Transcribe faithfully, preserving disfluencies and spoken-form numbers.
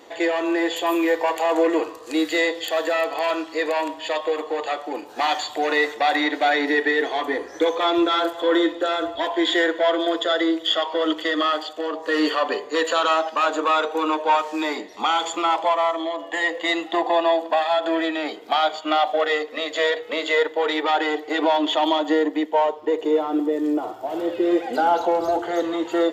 একে অন্যের সঙ্গে কথা বলুন, নিজে সজাগ হন এবং সতর্ক থাকুন। মাস্ক পরে বাড়ির বাইরে বের হবেন। দোকানদার, খরিদ্দার, অফিসের কর্মচারী সকলকে মাস্ক পরতেই হবে। এছাড়া বাঁচবার কোনো পথ নেই। মাস্ক না পরার মধ্যে কিন্তু কোনো বাহাদুরি নেই। মাস্ক না পরে নিজের নিজের পরিবারের এবং সমাজের বিপদ ডেকে আনবেন না। অনেকে নাক ও মুখের নিচে